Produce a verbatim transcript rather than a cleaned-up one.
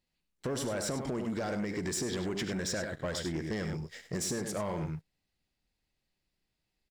First of all, at some point, you got to make a decision what you're going to sacrifice for your family. And since um,